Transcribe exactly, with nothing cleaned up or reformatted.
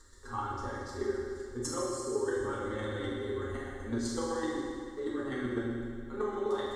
context here. It's an old story about a man named Abraham. In this story, Abraham had a normal life.